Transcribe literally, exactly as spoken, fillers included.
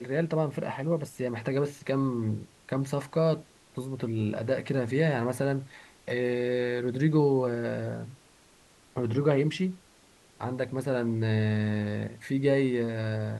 الريال طبعا فرقة حلوة، بس هي محتاجة بس كام كام صفقة تظبط الأداء كده فيها. يعني مثلا آه، رودريجو آه، رودريجو هيمشي. عندك مثلا آه، في جاي